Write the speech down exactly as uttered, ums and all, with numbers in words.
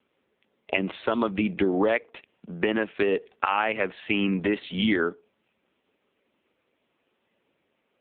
and some of the direct benefit I have seen this year